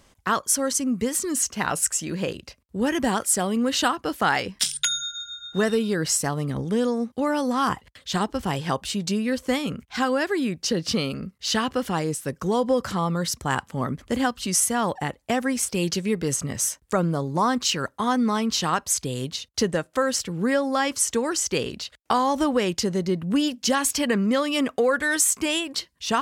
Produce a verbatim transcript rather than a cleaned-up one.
outsourcing business tasks you hate? What about selling with Shopify? Whether you're selling a little or a lot, Shopify helps you do your thing, however you cha-ching. Shopify is the global commerce platform that helps you sell at every stage of your business. From the launch your online shop stage to the first real-life store stage, all the way to the did we just hit a million orders stage. Shopify